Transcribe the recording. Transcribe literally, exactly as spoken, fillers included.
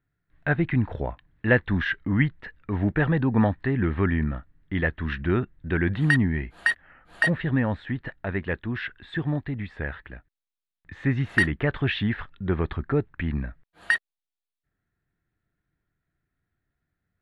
Avec une croix, la touche huit vous permet d'augmenter le volume et la touche deux de le diminuer. Confirmez ensuite avec la touche surmontée du cercle. Saisissez les quatre chiffres de votre code PIN.